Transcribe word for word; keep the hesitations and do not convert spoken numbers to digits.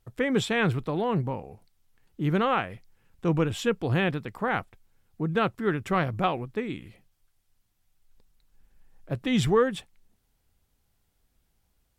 are famous hands with the longbow. Even I, though but a simple hand at the craft, would not fear to try a bout with thee." At these words